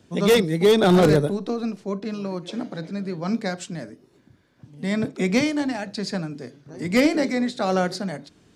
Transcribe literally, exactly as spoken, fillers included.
Again again అన్నారు కదా, two thousand ఫోర్టీన్లో వచ్చిన ప్రతినిధి వన్ క్యాప్షన్ అది. నేను ఎగైన్ అని యాడ్ చేశాను అంతే, ఎగైన్ అగైనిస్ట్ ఆల్ ఆర్ట్స్ అని యాడ్.